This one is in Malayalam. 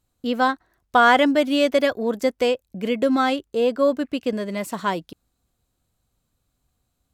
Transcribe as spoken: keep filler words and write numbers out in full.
ഇവ പാരമ്പര്യേതര ഊർജ്ജത്തെ ഗ്രിഡുമായി ഏകോപിപ്പിക്കുന്നതിന് സഹായിക്കും.